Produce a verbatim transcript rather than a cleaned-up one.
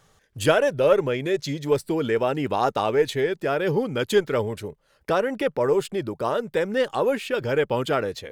જ્યારે દર મહિને ચીજવસ્તુઓ લેવાની વાત આવે છે, ત્યારે હું નચિંત રહું છું, કારણ કે પડોશની દુકાન તેમને અવશ્ય ઘરે પહોંચાડે છે.